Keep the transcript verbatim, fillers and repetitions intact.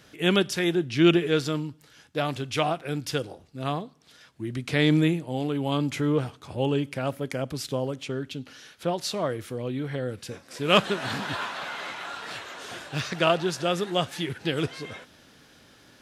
imitated Judaism down to jot and tittle. No, we became the only one true holy Catholic Apostolic Church and felt sorry for all you heretics, you know. God just doesn't love you nearly so.